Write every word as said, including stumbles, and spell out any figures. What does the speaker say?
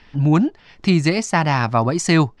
muốn thì dễ sa đà vào bẫy sale.